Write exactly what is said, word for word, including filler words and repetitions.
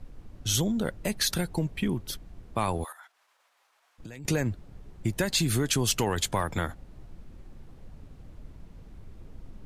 zonder extra compute power. Lenklen, Hitachi Virtual Storage Partner.